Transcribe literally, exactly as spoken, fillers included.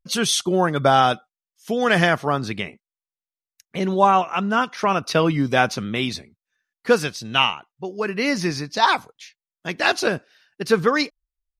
are scoring about four and a half runs a game. And while I'm not trying to tell you that's amazing, because it's not, but what it is, is it's average. Like that's a, it's a very